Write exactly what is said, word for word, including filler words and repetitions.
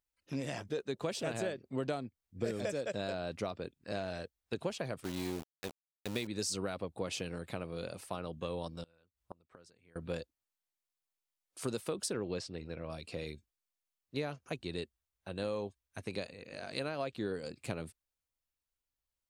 Yeah. The, the question That's I had, it. We're done. Boom. That's it. Uh, drop it. Uh, the question I have for you, and, and maybe this is a wrap-up question or kind of a, a final bow on the on the present here, but for the folks that are listening that are like, hey, yeah, I get it. I know. I think I, and I like your kind of